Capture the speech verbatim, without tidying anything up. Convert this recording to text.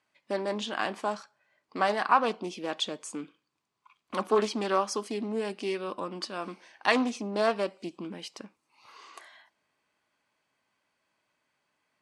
wenn Menschen einfach meine Arbeit nicht wertschätzen. Obwohl ich mir doch so viel Mühe gebe und ähm, eigentlich einen Mehrwert bieten möchte.